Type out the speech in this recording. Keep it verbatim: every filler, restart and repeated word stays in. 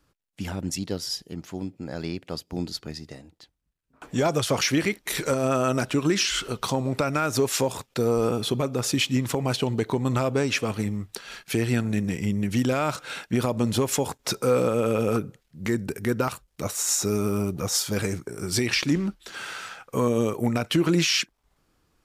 Wie haben Sie das empfunden, erlebt als Bundespräsident? Ja, das war schwierig. Äh, natürlich, Grand Montana sofort, äh, sobald dass ich die Information bekommen habe, ich war in Ferien in, in Villars, wir haben sofort äh, ged- gedacht, dass äh, das wäre sehr schlimm. Äh, und natürlich